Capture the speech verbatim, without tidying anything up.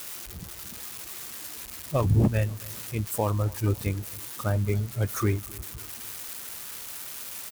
A woman in formal clothing climbing a tree.